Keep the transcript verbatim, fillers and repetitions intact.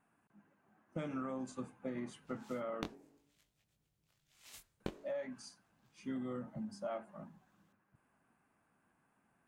Thin rolls of paste prepared with eggs, sugar, and saffron.